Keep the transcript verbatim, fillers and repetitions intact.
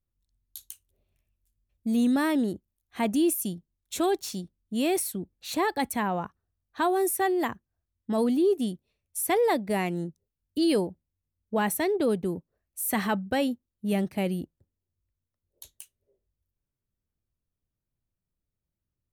limami, hadisi, coci, Yesu, shaƙatawa, hawan sallah, maulidi, sallar gani, iyo, wasan dodo, sahabbai, Yankari.